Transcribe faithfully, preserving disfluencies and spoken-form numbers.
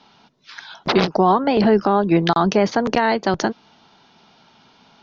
如果未去過元朗嘅新界就真